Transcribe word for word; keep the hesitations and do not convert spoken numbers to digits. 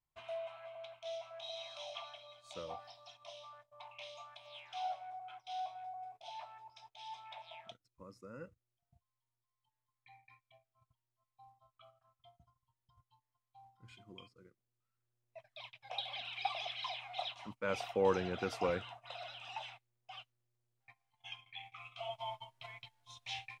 So let's pause that. Actually, hold on a second. I'm fast forwarding it this way.